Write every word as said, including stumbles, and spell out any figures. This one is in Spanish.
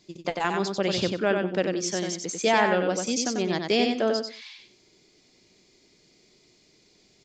necesitamos, por ejemplo, algún permiso en especial o algo así, son bien atentos.